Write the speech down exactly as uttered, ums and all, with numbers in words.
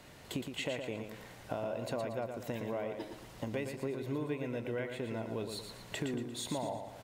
keep checking uh, until I got the thing right. And basically it was moving in the direction that was too small.